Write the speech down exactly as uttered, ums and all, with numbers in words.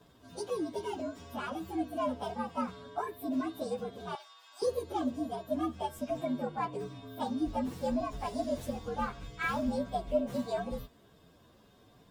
ఇక ఇతగాడు చాలా సంవత్సరాల తర్వాత ఓ సినిమా చేయబోతున్నారు. ఈ చిత్రానికి రచన దర్శకత్వంతో పాటు సంగీతం కెమెరా పర్యవేక్షణ కూడా ఆయనే దగ్గరుండి వ్యవహరిస్తారు.